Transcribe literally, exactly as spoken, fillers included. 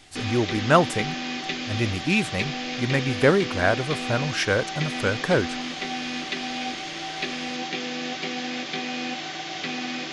so you'll be melting, and in the evening you may be very glad of a flannel shirt and a fur coat.